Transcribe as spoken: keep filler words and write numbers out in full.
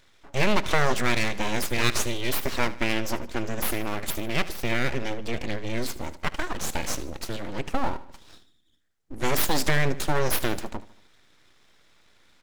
In the college radio days, we actually used to have bands that would come to the Saint Augustine Amphitheater, and they would do interviews with a college station, which was really cool. This was during the tour of the Stone Temple.